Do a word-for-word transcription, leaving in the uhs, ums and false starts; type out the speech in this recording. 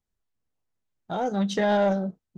Ah, não tinha.